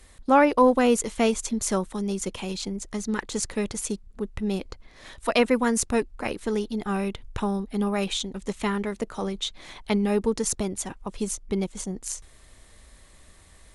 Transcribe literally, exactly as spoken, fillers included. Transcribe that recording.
Laurie always effaced himself on these occasions as much as courtesy would permit, for everyone spoke gratefully in ode, poem, and oration of the founder of the college and noble dispenser of his beneficence.